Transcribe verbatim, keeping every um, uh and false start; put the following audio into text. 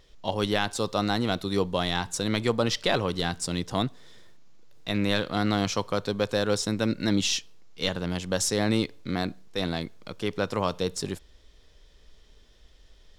ahogy játszott, annál nyilván tud jobban játszani, meg jobban is kell, hogy játszon itthon. Ennél nagyon sokkal többet erről szerintem nem is érdemes beszélni, mert tényleg a képlet rohadt egyszerű.